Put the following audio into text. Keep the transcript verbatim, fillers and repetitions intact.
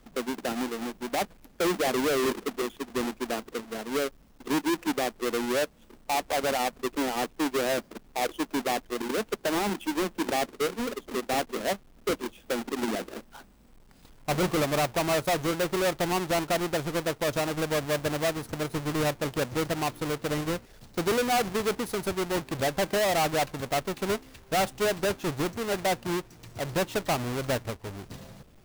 सभी शामिल होने की बात कही जा रही है, एक बेसिक देने की बात कही जा रही है, रिव्यू की बात हो रही है। आप अगर आप देखें आरसू जो है आरसू की बात हो रही है, तो तमाम चीजों की बात हो रही है, उसके बाद जो है तो डिसीजन को लिया जाता है। हाँ बिल्कुल अमर, आपका हमारे साथ जुड़ने के लिए और तमाम जानकारी दर्शकों तक पहुंचाने के लिए बहुत बहुत धन्यवाद। इस खबर से जुड़ी हर पल की अपडेट हम आपसे लेते रहेंगे। तो दिल्ली में आज बीजेपी संसदीय बोर्ड की बैठक है और आगे आपको बताते चले राष्ट्रीय अध्यक्ष जेपी नड्डा की अध्यक्षता में यह बैठक होगी।